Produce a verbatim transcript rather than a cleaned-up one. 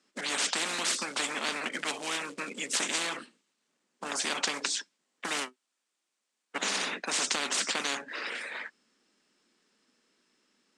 wir stehen mussten wegen einem überholenden I C E. Und man sich auch denkt, dass es da jetzt keine